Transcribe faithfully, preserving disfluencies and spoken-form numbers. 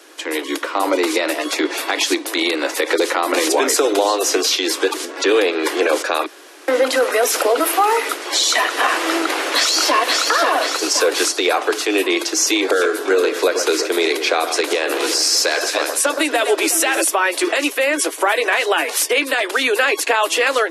To do comedy again and to actually be in the thick of the comedy. It's been so long since she's been doing, you know, comedy. Ever been to a real school before? Shut up. Shut up. And so just the opportunity to see her really flex those comedic chops again was satisfying. Something that will be satisfying to any fans of Friday Night Lights. Game night reunites Kyle Chandler